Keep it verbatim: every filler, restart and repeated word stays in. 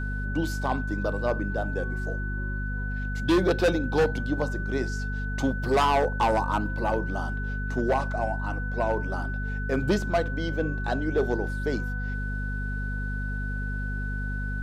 do something that has never been done there before. Today we are telling God to give us the grace to plow our unplowed land, to work our unplowed land. And this might be even a new level of faith